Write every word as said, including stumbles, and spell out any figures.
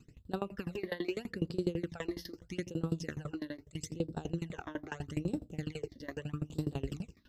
नमक तभी डालिएगा क्योंकि जब ये पानी सूखती है तो नमक ज़्यादा होने लगती है, इसलिए बाद में और डाल देंगे, पहले ज़्यादा नमक नहीं डालेंगे।